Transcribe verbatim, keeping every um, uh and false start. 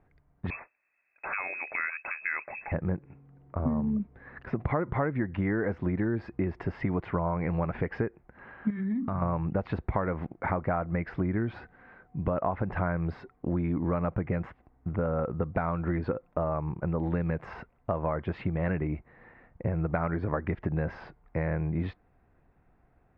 contentment. Um, because mm-hmm. part part of your gear as leaders is to see what's wrong and want to fix it. Mm-hmm. Um, that's just part of how God makes leaders. But oftentimes we run up against the the boundaries um, and the limits of our just humanity and the boundaries of our giftedness, and you just